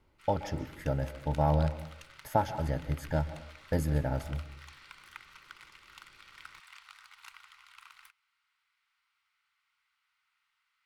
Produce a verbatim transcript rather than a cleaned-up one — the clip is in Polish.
Oczy utkwione w powałę, twarz azjatycka, bez wyrazu.